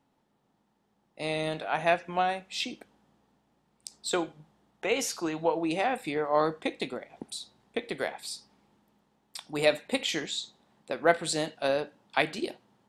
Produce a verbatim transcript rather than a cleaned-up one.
and I have my sheep. So basically what we have here are pictograms, pictographs. We have pictures that represent an idea.